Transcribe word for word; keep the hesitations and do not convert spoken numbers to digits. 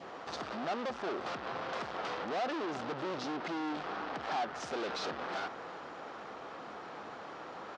Number four. What is the B G P path selection?